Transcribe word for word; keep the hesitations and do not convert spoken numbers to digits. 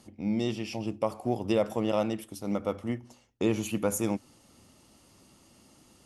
mais j'ai changé de parcours dès la première année puisque ça ne m'a pas plu et je suis passé donc